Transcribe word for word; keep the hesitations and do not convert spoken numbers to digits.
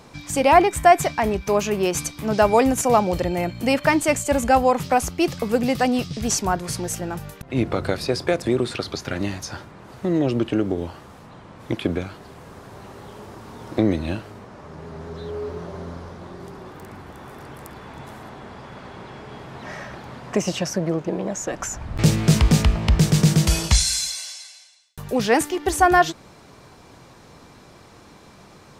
В сериале, кстати, они тоже есть, но довольно целомудренные. Да и в контексте разговоров про СПИД выглядят они весьма двусмысленно. И пока все спят, вирус распространяется. Он может быть у любого. У тебя. У меня. Ты сейчас убил для меня секс. У женских персонажей